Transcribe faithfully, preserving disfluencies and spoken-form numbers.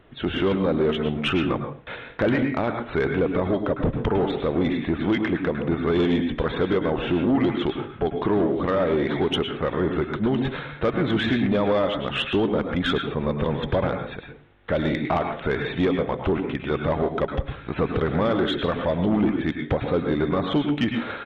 Усё належным чынам. Калі акцыя для таго, каб проста выйсці з выклікам ды заявіць пра сябе на ўсю вуліцу, бо кроў грае і хочацца рызыкнуць, тады зусім не важна, што напішацца на транспаранце. Калі акцыя сведама толькі для таго, каб затрымалі, штрафанулі ці пасадзілі на суткі,